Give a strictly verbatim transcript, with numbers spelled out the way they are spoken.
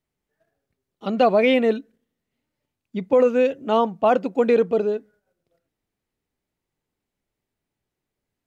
அந்த வகையினில் இப்பொழுது நாம் பார்த்து கொண்டிருப்பது